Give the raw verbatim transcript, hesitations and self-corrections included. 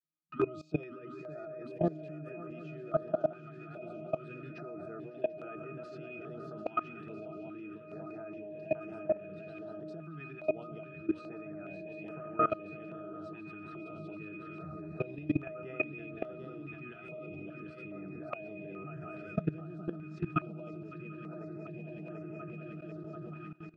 I would say, like, uh, as far as trying to reach you, I, I was a neutral observer, but I didn't see anything from Washington that wanted me to look more casual, except for maybe that one guy who was sitting uh, in the front row and but leaving that game being that game, dude, I thought he was team in the final game. It seemed like a lot of